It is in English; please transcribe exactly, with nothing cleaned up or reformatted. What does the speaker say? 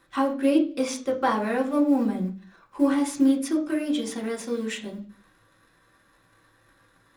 How great is the power of a woman who has made so courageous a resolution.